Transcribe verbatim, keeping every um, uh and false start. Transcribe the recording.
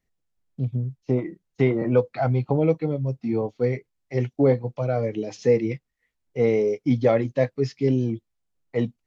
Ujú. Sí, sí, lo, a mí como lo que me motivó fue el juego para ver la serie, eh, y ya ahorita pues que el, el